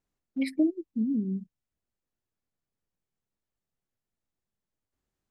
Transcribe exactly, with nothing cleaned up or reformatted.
I think, hmm,